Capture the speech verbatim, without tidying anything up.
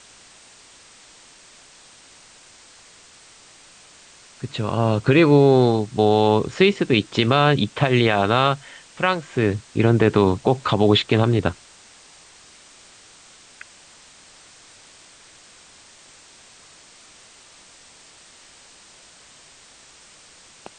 그쵸. 아, 그리고 뭐 스위스도 있지만 이탈리아나 프랑스 이런 데도 꼭 가보고 싶긴 합니다.